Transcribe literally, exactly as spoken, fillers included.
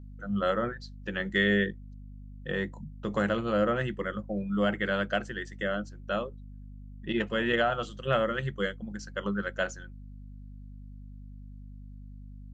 eran ladrones, tenían que eh, co- coger a los ladrones y ponerlos en un lugar que era la cárcel, y ahí se quedaban sentados. Y después llegaban los otros ladrones y podían como que sacarlos de la cárcel.